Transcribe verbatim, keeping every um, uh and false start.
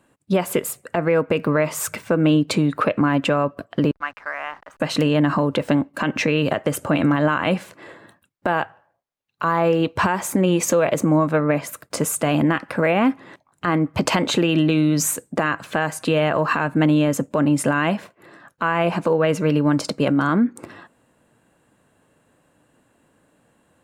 Yes, it's a real big risk for me to quit my job, leave my career, especially in a whole different country at this point in my life. But I personally saw it as more of a risk to stay in that career and potentially lose that first year or however many years of Bonnie's life. I have always really wanted to be a mum.